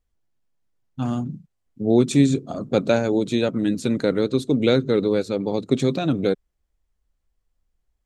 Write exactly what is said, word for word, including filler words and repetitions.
हाँ, वो चीज पता है, वो चीज आप मेंशन कर रहे हो तो उसको ब्लर कर दो, ऐसा बहुत कुछ होता है ना ब्लर।